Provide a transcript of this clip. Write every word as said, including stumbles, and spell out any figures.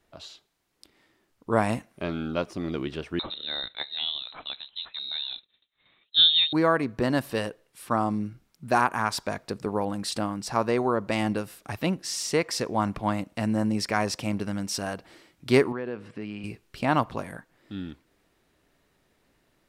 us. Right. And that's something that we just read. We already benefit from that aspect of the Rolling Stones, how they were a band of, I think, six at one point, and then these guys came to them and said, get rid of the piano player. Mm.